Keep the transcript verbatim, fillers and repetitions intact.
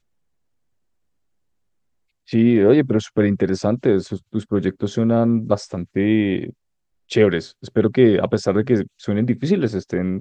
Sí, oye, pero súper interesante. Esos- tus proyectos suenan bastante chéveres. Espero que, a pesar de que suenen difíciles, estén